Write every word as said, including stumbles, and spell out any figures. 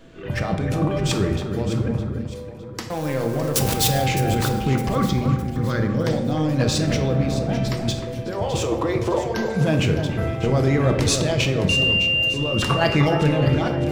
Shopping for groceries. Well, not only are wonderful pistachios a complete protein, providing all nine essential amino acids, they're also great for all your adventures. So whether you're a pistachio who loves cracking open every nut,